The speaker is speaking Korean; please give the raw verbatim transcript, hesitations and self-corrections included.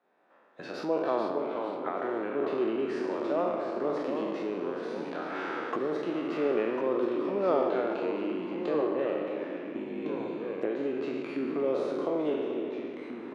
그래서 스몰 타운 R을 레버티드 리믹스 버전 브론스키 지티에 넣었습니다. 브론스키 지티의 멤버들이 커뮤니티한 계기이기 때문에 이 엘지비티큐 플러스 커뮤니티